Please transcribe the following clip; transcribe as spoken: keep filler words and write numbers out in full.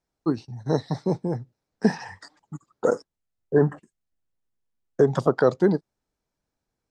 أوي. طيب أنت أنت فكّرتني